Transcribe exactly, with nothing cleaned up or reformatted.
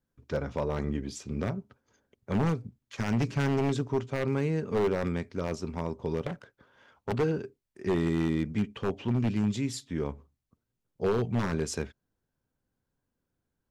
falan gibisinden. Ama kendi kendimizi kurtarmayı öğrenmek lazım halk olarak. O da e, bir toplum bilinci istiyor. O maalesef